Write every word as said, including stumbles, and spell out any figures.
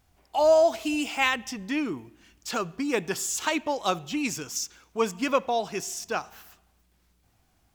All he had to do to be a disciple of Jesus was give up all his stuff.